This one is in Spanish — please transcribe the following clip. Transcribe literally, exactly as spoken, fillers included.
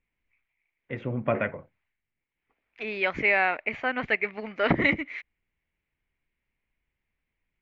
Eso es un patacón. Y, o sea, ¿esa no hasta qué punto?